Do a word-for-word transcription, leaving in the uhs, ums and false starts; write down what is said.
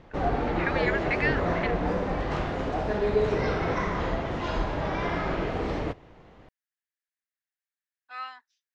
حاول يعمل حاجة حلوة. اه